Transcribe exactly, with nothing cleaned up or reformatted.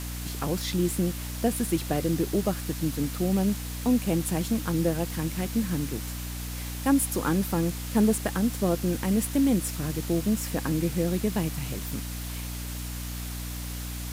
nicht ausschließen, dass es sich bei den beobachteten Symptomen um Kennzeichen anderer Krankheiten handelt. Ganz zu Anfang kann das Beantworten eines Demenzfragebogens für Angehörige weiterhelfen.